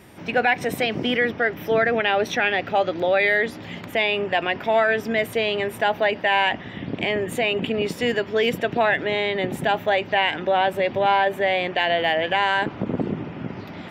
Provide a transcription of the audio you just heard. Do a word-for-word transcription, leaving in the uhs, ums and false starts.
If you go back to Saint Petersburg, Florida, when I was trying to call the lawyers saying that my car is missing and stuff like that, and saying, can you sue the police department and stuff like that, and blase blase and da da da da da.